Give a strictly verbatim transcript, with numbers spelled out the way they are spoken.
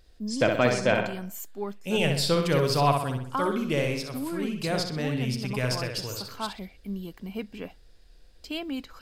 step by step. And Sojo is offering thirty days of free guest amenities to guest X listeners.